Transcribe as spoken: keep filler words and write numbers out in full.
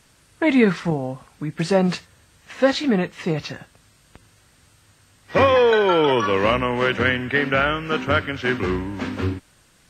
Radio four, we present thirty minute Theatre. Oh, the runaway train came down the track and she blew.